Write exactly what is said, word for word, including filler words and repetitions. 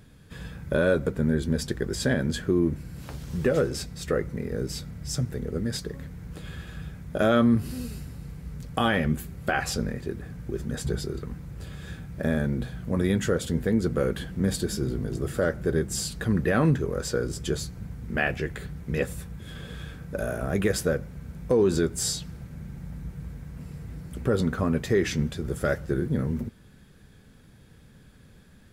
Uh, but then there's Mystic of the Sands, who does strike me as something of a mystic. Um, I am fascinated with mysticism. And one of the interesting things about mysticism is the fact that it's come down to us as just magic, myth. Uh, I guess that owes its present connotation to the fact that, you know,